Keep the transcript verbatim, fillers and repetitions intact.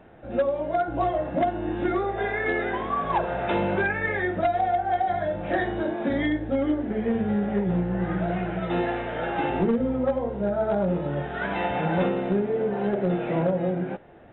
No one more important to me. Baby, can't you see through me? We're all now.